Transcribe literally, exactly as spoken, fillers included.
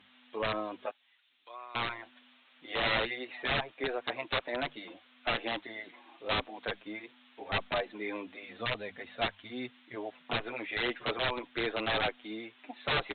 planta, banho. E aí, isso é a riqueza que a gente está tendo aqui. A gente labuta aqui, o rapaz mesmo diz, ó, Deca, isso aqui, eu vou fazer um jeito, fazer uma limpeza nela aqui. Quem sabe se